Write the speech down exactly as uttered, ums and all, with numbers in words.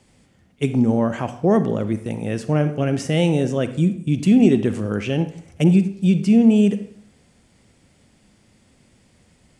ignore how horrible everything is. What I'm what I'm saying is, like, you you do need a diversion, and you you do need